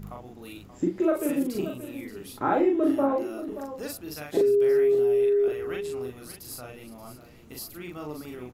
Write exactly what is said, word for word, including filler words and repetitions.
probably fifteen years. And, uh, this is actually the bearing I, I originally was deciding on. It's three millimeter